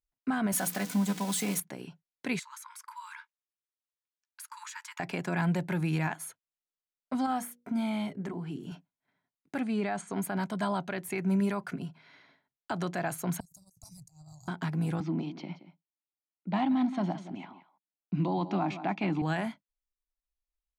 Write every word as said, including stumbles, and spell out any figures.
Máme sa stretnúť o pol šiestej. Prišla som skôr. Skúšate takéto rande prvý raz? Vlastne druhý. Prvý raz som sa na to dala pred siedmimi rokmi. A doteraz som sa z toho spamätávala, ak mi rozumiete. Barman sa zasmial. Bolo to až také zlé?